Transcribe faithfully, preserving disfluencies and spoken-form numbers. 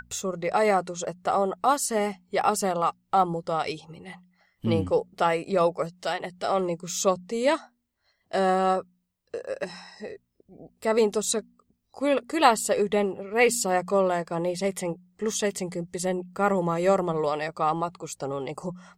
absurdi ajatus, että on ase ja aseella ammutaan ihminen. Mm. Niin kuin, tai joukoittain, että on niin kuin sotia. Öö, kävin tuossa kylässä yhden reissaajakollegani seitsemän, plus seitsemänkymppisen Karhumaan Jorman luona, joka on matkustanut niin kuin